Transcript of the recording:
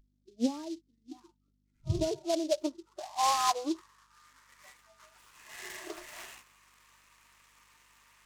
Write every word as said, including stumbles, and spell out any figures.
right now. First, let me get some padding.